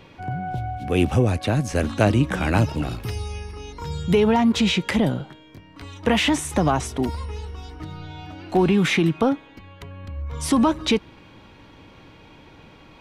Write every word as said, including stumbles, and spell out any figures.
वैभवाच्या जरतारी खाणाखुणा, देवळांची शिखरं, प्रशस्त वास्तू, कोरीव शिल्प, सुबक चित्र